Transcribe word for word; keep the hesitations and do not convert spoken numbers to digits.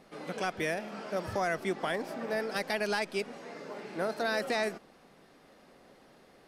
The club here yeah, for a few points. Then I kind of like it. You know, so I said